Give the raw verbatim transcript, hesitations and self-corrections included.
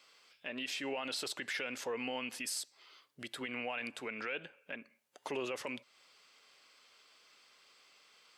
And if you want a subscription for a month, it's between one and two hundred, and closer from